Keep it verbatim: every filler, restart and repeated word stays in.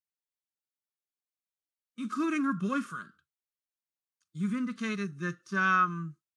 including her boyfriend. You've indicated that um,